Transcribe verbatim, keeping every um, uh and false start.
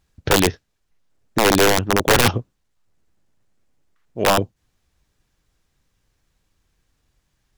Pelis. No, libros, no me acuerdo. Wow.